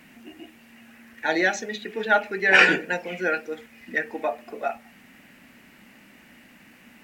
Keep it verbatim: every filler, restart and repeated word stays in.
Ale já jsem ještě pořád chodila na, na konzervatoř jako babková.